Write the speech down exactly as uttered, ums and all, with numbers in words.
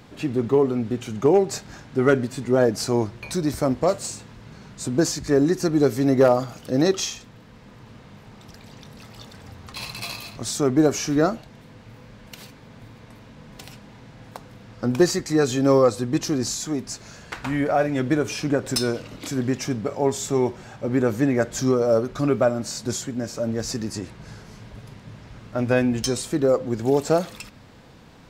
Keep the golden beetroot gold, the red beetroot red, so two different pots. So basically a little bit of vinegar in each. Also a bit of sugar. And basically, as you know, as the beetroot is sweet, you're adding a bit of sugar to the, to the beetroot, but also a bit of vinegar to uh, counterbalance the sweetness and the acidity. And then you just fill it up with water.